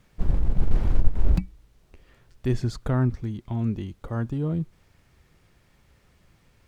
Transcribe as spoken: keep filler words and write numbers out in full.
This is currently on the cardioid.